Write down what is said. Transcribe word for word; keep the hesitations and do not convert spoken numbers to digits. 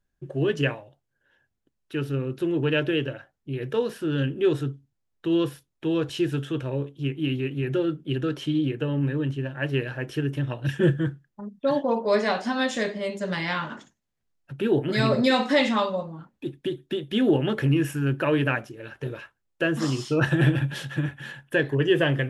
国脚，就是中国国家队的，也都是六十多多七十出头，也也也也都也都踢，也都没问题的，而且还踢得挺好的，中国国脚他们水平怎么样啊？比我们你有肯定你有碰上过吗？比比比比我们肯定是高一大截了，对吧？但是你说在国际上可能